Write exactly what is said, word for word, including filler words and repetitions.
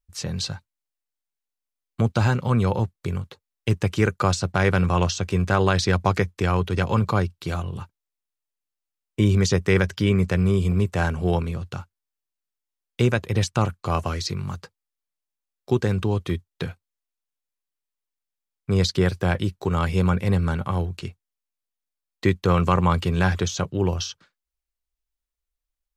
itsensä. Mutta hän on jo oppinut, että kirkkaassa päivänvalossakin tällaisia pakettiautoja on kaikkialla. Ihmiset eivät kiinnitä niihin mitään huomiota. Eivät edes tarkkaavaisimmat. Kuten tuo tyttö. Mies kiertää ikkunaa hieman enemmän auki. Tyttö on varmaankin lähdössä ulos.